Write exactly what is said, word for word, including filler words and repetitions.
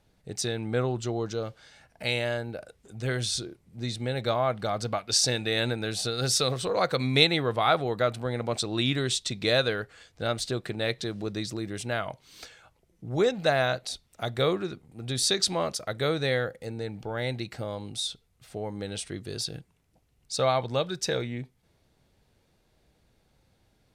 It's in Middle Georgia. And there's these men of God God's about to send in, and there's, there's sort of like a mini revival where God's bringing a bunch of leaders together that I'm still connected with these leaders now. With that, I go to the, do six months, I go there, and then Brandy comes for a ministry visit. So I would love to tell you